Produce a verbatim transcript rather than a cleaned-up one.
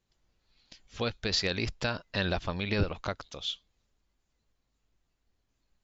Fue especialista en la familia de los cactos.